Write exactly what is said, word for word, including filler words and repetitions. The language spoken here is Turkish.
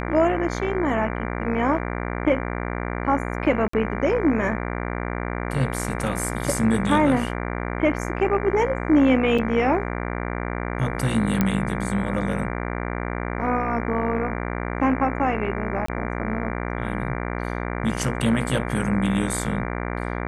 Bu arada şeyi merak ettim ya. Hep tas kebabıydı değil mi? Tepsi, tas ikisinde diyorlar. Aynen. Tepsi kebabı neresinin yemeğiydi ya? Hatay'ın yemeğiydi bizim oraların. Aa doğru. Sen Hataylıydın zaten sanırım. Aynen. Birçok yemek yapıyorum biliyorsun.